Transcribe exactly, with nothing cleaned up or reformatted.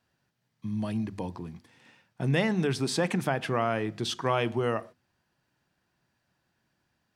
mind-boggling. And then there's the second factor I describe where